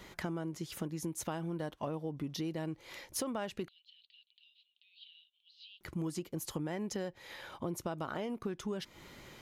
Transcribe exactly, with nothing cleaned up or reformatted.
kann man sich von diesen zweihundert Euro Budget dann zum Beispiel Musikinstrumente, und zwar bei allen Kultur